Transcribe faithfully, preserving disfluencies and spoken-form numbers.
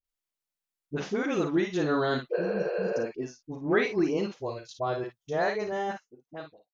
The food of the region around is greatly influenced by the Jagannath Temple.